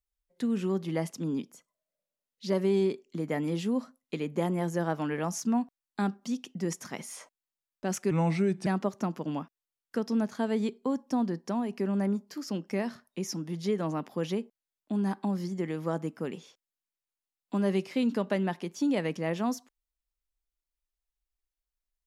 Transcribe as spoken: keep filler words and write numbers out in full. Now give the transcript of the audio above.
toujours du last minute. J'avais, les derniers jours et les dernières heures avant le lancement, un pic de stress. Parce que l'enjeu était important pour moi. Quand on a travaillé autant de temps et que l'on a mis tout son cœur et son budget dans un projet, on a envie de le voir décoller. On avait créé une campagne marketing avec l'agence